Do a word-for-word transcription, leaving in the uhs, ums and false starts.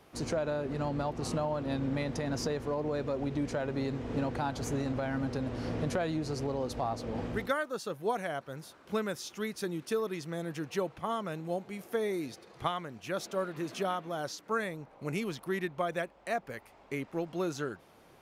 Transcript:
To try to, you know, melt the snow and, and maintain a safe roadway, but we do try to be, you know, conscious of the environment and, and try to use as little as possible. Regardless of what happens, Plymouth Streets and Utilities Manager Joe Pauman won't be fazed. Pauman just started his job last spring when he was greeted by that epic April blizzard.